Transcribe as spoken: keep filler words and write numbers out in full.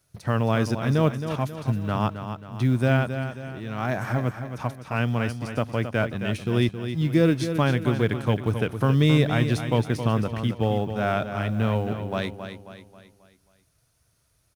internalize it. I know it's tough to not do that. You know, I have a tough time when I see stuff like that initially. You gotta just find a good way to cope with it. For me, I just focused on the people that I know like